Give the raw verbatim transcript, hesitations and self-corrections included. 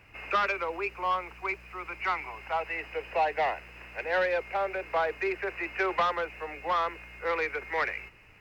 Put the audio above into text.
Started a week-long sweep through the jungle southeast of Saigon, an area pounded by B fifty-two bombers from Guam early this morning.